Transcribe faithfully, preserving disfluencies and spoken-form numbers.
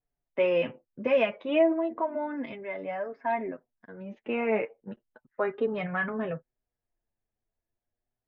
Este, de ahí, aquí es muy común en realidad usarlo. A mí es que fue que mi hermano me lo